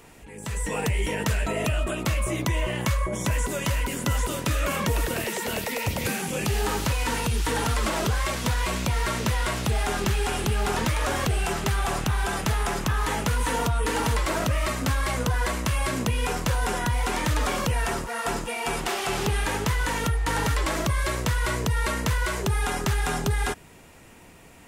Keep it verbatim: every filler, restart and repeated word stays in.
Я доверял только тебе. Жаль, что я не знал, что ты работаешь на КГБ.